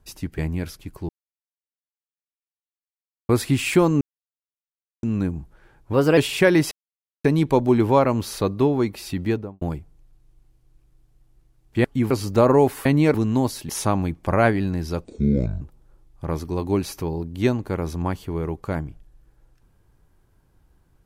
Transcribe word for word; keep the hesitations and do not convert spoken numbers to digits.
пионерский клуб. Восхищенным возвращались они по бульварам Садовой к себе домой. И здоров пионер вынослив самый правильный закон, разглагольствовал Генка, размахивая руками.